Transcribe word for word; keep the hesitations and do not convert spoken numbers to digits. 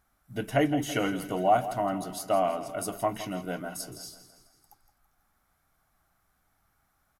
The table shows the lifetimes of stars as a function of their masses.